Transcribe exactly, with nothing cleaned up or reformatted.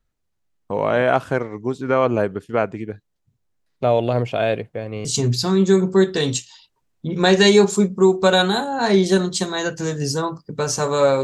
هو ايه اخر جزء ده ولا هيبقى فيه بعد كده؟ لا والله mش عارف يعني. Assistindo, principalmente um jogo importante. E- Mas aí eu fui pro Paraná, aí já não tinha mais a televisão, porque passava